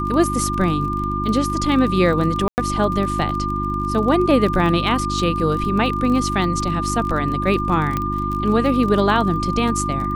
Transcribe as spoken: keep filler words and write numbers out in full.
It was the spring, and just the time of year when the dwarfs held their fete. So one day the brownie asked Jago if he might bring his friends to have supper in the great barn, and whether he would allow them to dance there.